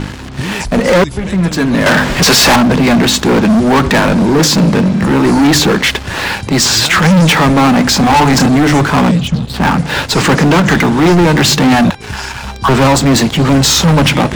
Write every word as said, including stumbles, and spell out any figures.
And everything that's in there is a sound that he understood and worked out and listened and really researched these strange harmonics and all these unusual combinations of sound. So for a conductor to really understand Ravel's music, you learn so much about